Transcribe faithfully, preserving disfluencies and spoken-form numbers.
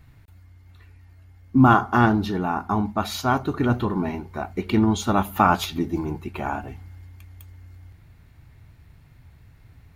Ma Angela ha un passato che la tormenta e che non sarà facile dimenticare.